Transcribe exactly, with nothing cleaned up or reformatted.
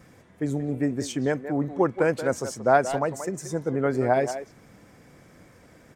fez um investimento importante nessa cidade, são mais de cento e sessenta milhões de reais